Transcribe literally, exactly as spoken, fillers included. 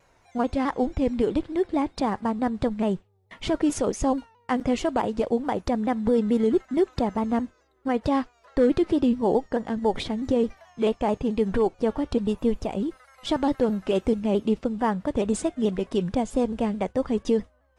Ngoài ra uống thêm nửa lít nước lá trà ba năm trong ngày. Sau khi sổ xong, ăn theo số bảy và uống bảy trăm năm mươi mi li lít nước trà ba năm. Ngoài ra, tối trước khi đi ngủ cần ăn bột sắn dây để cải thiện đường ruột và quá trình đi tiêu chảy. Sau ba tuần kể từ ngày đi phân vàng có thể đi xét nghiệm để kiểm tra xem gan đã tốt hay chưa.